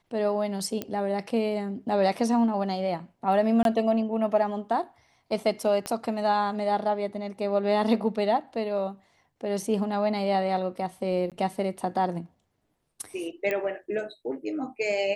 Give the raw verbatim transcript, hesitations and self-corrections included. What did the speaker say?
Pero bueno, sí, la verdad es que la verdad es que esa es una buena idea. Ahora mismo no tengo ninguno para montar, excepto estos que me da, me da rabia tener que volver a recuperar, pero, pero sí es una buena idea de algo que hacer, que hacer esta tarde. Sí, pero bueno, los últimos que